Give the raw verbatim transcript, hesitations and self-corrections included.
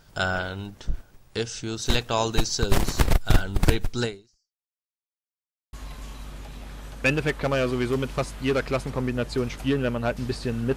and if you select all these cells and replace. Im Endeffekt kann man ja sowieso mit fast jeder Klassenkombination spielen, wenn man halt ein bisschen mit